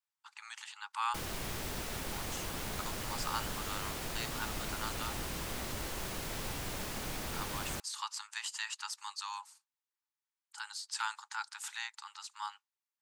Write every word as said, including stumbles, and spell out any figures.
mal gemütlich in der Bar und gucken was an oder reden einfach miteinander. Aber ich finde es trotzdem wichtig, dass man so seine sozialen Kontakte pflegt und dass man